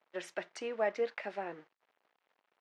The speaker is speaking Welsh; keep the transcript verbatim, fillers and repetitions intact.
Yr ysbyty wedi'r cyfan.